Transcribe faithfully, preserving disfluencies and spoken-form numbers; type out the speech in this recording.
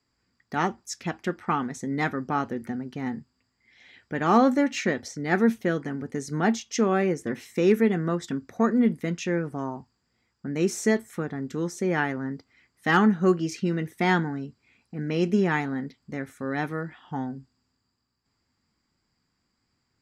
Dots kept her promise and never bothered them again. But all of their trips never filled them with as much joy as their favorite and most important adventure of all, when they set foot on Dulce Island, found Hoagie's human family, and made the island their forever home.